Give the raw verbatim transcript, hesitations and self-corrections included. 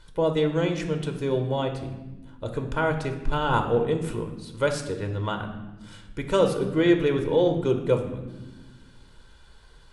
by the arrangement of the Almighty, a comparative power or influence vested in the man, because, agreeably with all good government,